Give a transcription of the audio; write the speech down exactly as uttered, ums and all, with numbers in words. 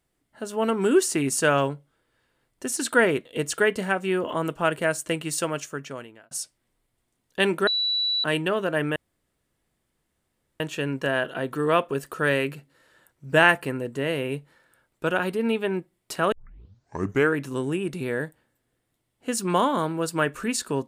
has won a Moosey. So this is great. It's great to have you on the podcast. Thank you so much for joining us. And Greg, I know that I mentioned that I grew up with Craig back in the day, but I didn't even tell you. I buried the lead here. His mom was my preschool